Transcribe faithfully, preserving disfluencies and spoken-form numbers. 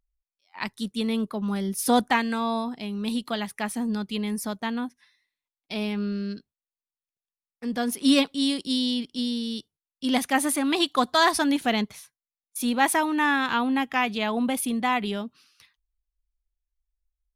aquí tienen como el sótano, en México las casas no tienen sótanos. Em, entonces, y, y, y, y, y las casas en México todas son diferentes. Si vas a una, a una calle, a un vecindario,